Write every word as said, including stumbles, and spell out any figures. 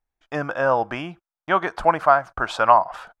M L B, you'll get twenty-five percent off.